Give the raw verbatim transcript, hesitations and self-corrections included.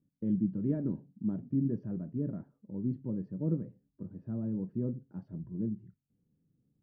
El vitoriano Martín de Salvatierra, obispo de Segorbe, profesaba devoción a San Prudencio.